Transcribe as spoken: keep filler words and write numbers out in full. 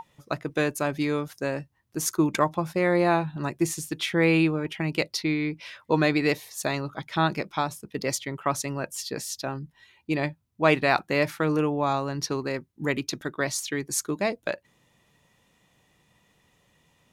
like a bird's eye view of the the school drop-off area, and like, this is the tree where we're trying to get to. Or maybe they're saying, look, I can't get past the pedestrian crossing, let's just um you know wait it out there for a little while until they're ready to progress through the school gate. But